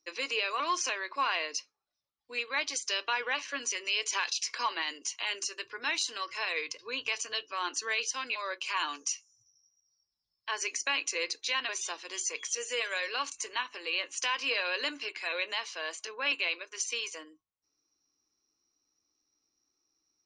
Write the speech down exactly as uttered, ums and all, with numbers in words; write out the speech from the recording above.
The video are also required. We register by reference in the attached comment. Enter the promotional code. We get an advance rate on your account. As expected, Genoa suffered a six to zero loss to Napoli at Stadio Olimpico in their first away game of the season.